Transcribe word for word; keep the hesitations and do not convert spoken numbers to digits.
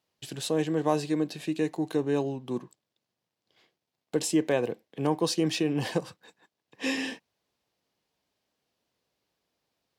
instruções, mas basicamente eu fiquei com o cabelo duro. Parecia pedra. Eu não conseguia mexer nele.